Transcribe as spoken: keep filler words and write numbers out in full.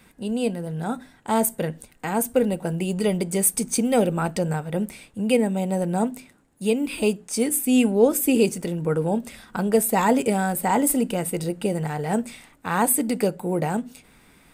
இனி என்னதுன்னா ஆஸ்பிரின். ஆஸ்பிரினுக்கு வந்து இது ரெண்டு ஜஸ்ட் சின்ன ஒரு மாற்றம் தான் வரும். இங்கே நம்ம என்னதுன்னா என்ஹெச் சிஓ சிஹெச் த்ரீன்னு போடுவோம். அங்கே சாலி சாலிசிலிக் ஆசிட் இருக்கிறதுனால ஆசிட்டுக்கு கூட